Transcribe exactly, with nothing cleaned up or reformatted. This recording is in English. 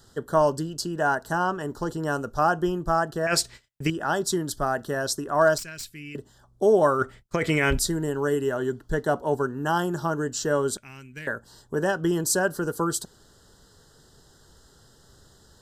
call D T dot com and clicking on the Podbean podcast, the iTunes podcast, the R S S feed, or clicking on TuneIn Radio. You'll pick up over nine hundred shows on there. With that being said, for the first time,